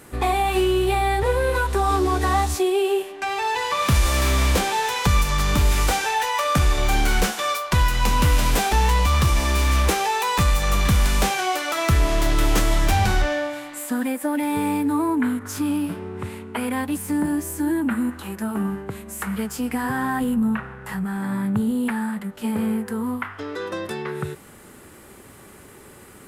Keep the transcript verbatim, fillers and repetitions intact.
永遠の友達。それぞれの道選び進むけど、すれ違いもたまにあるけど